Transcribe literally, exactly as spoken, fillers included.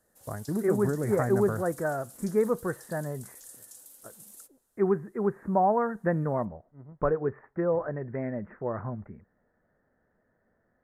fines. It was it a was, really yeah, high it number. It was like a, he gave a percentage. It was it was smaller than normal, mm-hmm. but it was still an advantage for a home team.